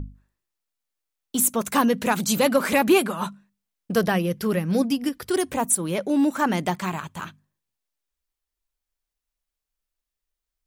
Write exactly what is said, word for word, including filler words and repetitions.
I spotkamy prawdziwego hrabiego, dodaje Ture Mudig, który pracuje u Muhameda Karata.